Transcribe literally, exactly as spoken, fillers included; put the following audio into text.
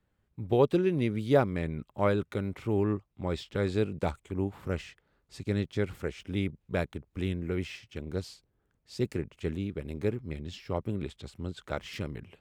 بوتلہٕ نیٖویا مٮ۪ن oil control moisturiser, دہہ kilo fresh signature freshly baked plain lavish Ching's secret chilli vinegar میٲنِس shopping لسٹَس منٛز کَر شٲمِل۔